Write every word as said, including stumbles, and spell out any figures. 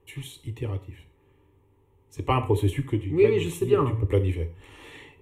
itératif. C'est pas un processus que tu, oui, planifies, oui, je sais bien. Tu peux planifier.